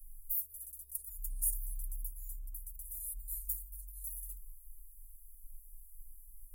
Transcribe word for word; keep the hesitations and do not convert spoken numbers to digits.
floor bolted onto a starting quarterback. He cleared nineteen P P R in